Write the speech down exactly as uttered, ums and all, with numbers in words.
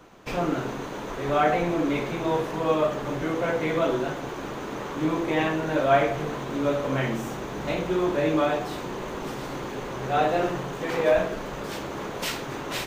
Regarding making of uh, computer table, you can write your comments. Thank you very much. Rajan, sit here.